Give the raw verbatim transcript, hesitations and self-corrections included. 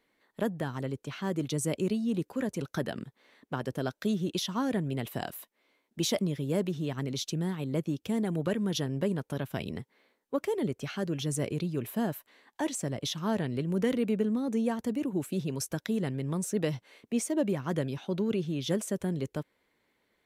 رد على الاتحاد الجزائري لكرة القدم بعد تلقيه إشعاراً من الفاف بشأن غيابه عن الاجتماع الذي كان مبرمجاً بين الطرفين. وكان الاتحاد الجزائري الفاف أرسل إشعاراً للمدرب بالماضي يعتبره فيه مستقيلاً من منصبه بسبب عدم حضوره جلسة للتفاوض